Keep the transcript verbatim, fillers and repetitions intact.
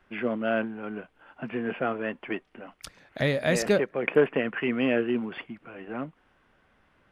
du journal là, là, en dix-neuf cent vingt-huit. Là. Hey, est-ce que... À cette époque-là, c'était imprimé à Rimouski, par exemple.